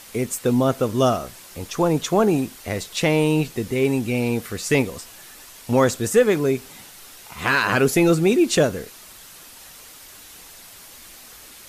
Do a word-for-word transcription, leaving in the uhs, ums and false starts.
it's the month of love, and twenty twenty has changed the dating game for singles. More specifically, how, how do singles meet each other?